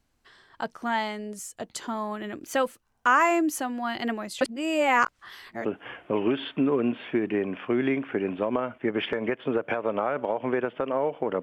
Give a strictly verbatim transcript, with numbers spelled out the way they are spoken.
a cleanse, a tone. And so I'm someone, and a moisture. Yeah. Wir rüsten uns für den Frühling, für den Sommer. Wir bestellen jetzt unser Personal. Brauchen wir das dann auch? Oder